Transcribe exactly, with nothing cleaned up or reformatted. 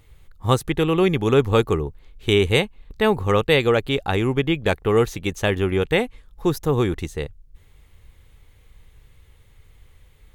হস্পিটেললৈ নিবলৈ ভয় কৰোঁ সেয়েহে তেওঁ ঘৰতে এগৰাকী আয়ুৰ্বেদিক ডাক্তৰৰ চিকিৎসাৰ জৰিয়তে সুস্থ হৈ উঠিছে।